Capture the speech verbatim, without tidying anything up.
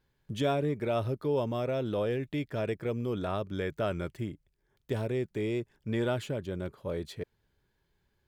જ્યારે ગ્રાહકો અમારા લોયલ્ટી કાર્યક્રમનો લાભ લેતા નથી, ત્યારે તે નિરાશાજનક હોય છે.